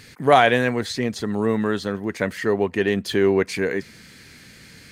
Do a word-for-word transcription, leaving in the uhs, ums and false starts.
Right, and then we've seen some rumors, which I'm sure we'll get into, which uh,